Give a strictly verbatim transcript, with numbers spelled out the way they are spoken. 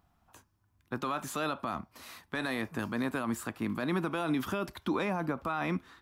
לטובת ישראל הפעם, בין היתר, בין יתר המשחקים. ואני מדבר על נבחרת קטועי הגפיים